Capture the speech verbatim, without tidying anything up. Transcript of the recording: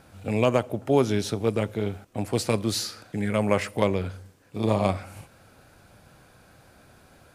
în lada cu poze să văd dacă am fost adus când eram la școală la